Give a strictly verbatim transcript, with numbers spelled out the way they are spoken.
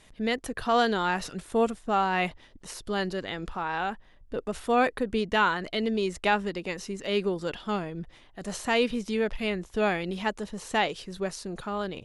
He meant to colonize and fortify the splendid empire, but before it could be done, enemies gathered against his eagles at home, and to save his European throne he had to forsake his western colony.